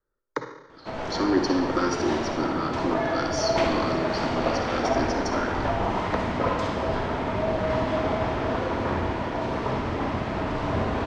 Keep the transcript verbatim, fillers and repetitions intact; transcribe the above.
Some retain class states, but not core class. While others have lost class states entirely.